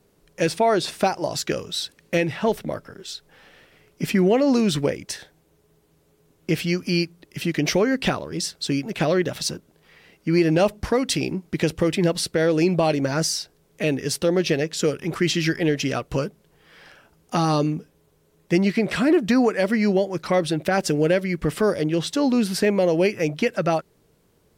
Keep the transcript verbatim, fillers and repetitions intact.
As far as fat loss goes and health markers, if you want to lose weight, if you eat, if you control your calories, so you eat in a calorie deficit, you eat enough protein because protein helps spare lean body mass and is thermogenic, so it increases your energy output, um, then you can kind of do whatever you want with carbs and fats and whatever you prefer, and you'll still lose the same amount of weight and get about